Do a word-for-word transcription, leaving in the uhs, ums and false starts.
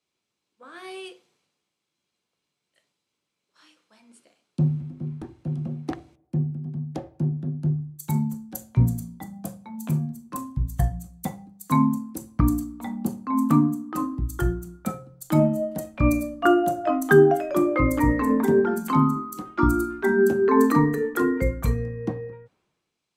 Why? Why Wednesday?